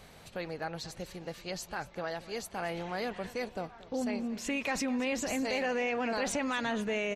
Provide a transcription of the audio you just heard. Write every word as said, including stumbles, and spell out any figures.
Pues invitarnos a este fin de fiesta, que vaya fiesta la Año Mayor, por cierto. Un, sí. sí, casi un mes entero sí. de, bueno, tres semanas de,